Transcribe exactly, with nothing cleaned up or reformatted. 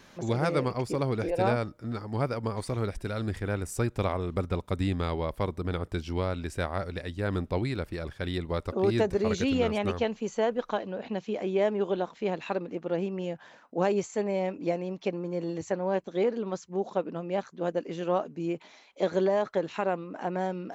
وهذا ما أوصله الاحتلال. نعم، وهذا ما أوصله الاحتلال من خلال السيطرة على البلدة القديمة وفرض منع التجوال لساعات لأيام طويلة في الخليل وتقييد وتدريجيا يعني نعم. كان في سابقة إنه إحنا في أيام يغلق فيها الحرم الإبراهيمي، وهي السنة يعني يمكن من السنوات غير المسبوقة بأنهم ياخذوا هذا الإجراء بإغلاق الحرم أمام